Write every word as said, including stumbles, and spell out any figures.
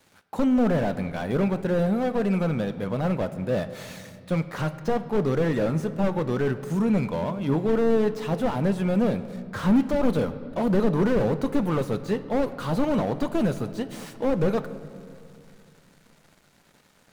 콧노래라든가 이런 것들을 흥얼거리는 거는 매, 매번 하는 것 같은데 좀 각 잡고 노래를 연습하고 노래를 부르는 거 요거를 자주 안 해주면은 감이 떨어져요. 어 내가 노래를 어떻게 불렀었지? 어 가성은 어떻게 냈었지? 어 내가